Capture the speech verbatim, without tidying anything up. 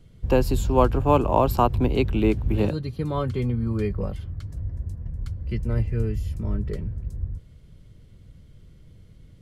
तहसीसू waterfall और साथ में एक लेक भी है। तो देखिए माउंटेन व्यू एक बार, कितना ह्यूज माउंटेन।